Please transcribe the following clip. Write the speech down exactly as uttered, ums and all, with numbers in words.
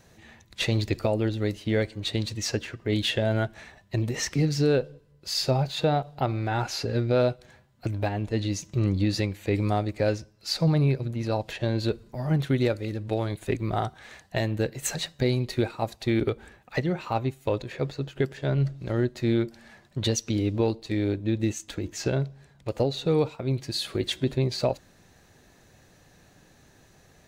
change the colors right here. I can change the saturation, and this gives uh, such a, a massive uh, advantages in using Figma, because so many of these options aren't really available in Figma, and uh, it's such a pain to have to either have a Photoshop subscription in order to just be able to do these tweaks, uh, but also having to switch between software.